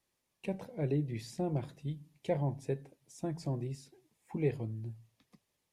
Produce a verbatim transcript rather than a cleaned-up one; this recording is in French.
quatre allée du Saint Marty, quarante-sept, cinq cent dix, Foulayronnes